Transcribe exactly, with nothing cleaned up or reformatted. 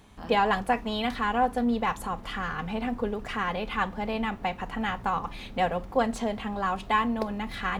เดี๋ยวหลังจากนี้นะคะเราจะมีแบบสอบถามให้ทางคุณลูกค้าได้ทำเพื่อได้นำไปพัฒนาต่อเดี๋ยวรบกวนเชิญทาง lounge ด้านนู้นนะคะ